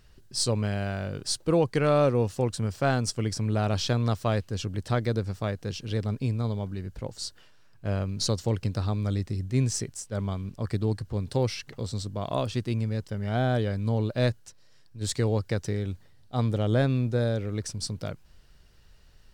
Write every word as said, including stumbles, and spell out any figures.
som är språkrör och folk som är fans får liksom lära känna fighters och bli taggade för fighters redan innan de har blivit proffs. Um, så att folk inte hamnar lite i din sits där man, okej, okay, du åker på en torsk och sen så bara, ah shit, ingen vet vem jag är, jag är noll ett, nu ska jag åka till andra länder och liksom sånt där.